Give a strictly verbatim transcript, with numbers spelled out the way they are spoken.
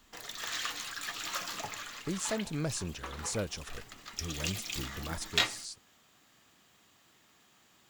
He sent a messenger in search of him, who went to Damascus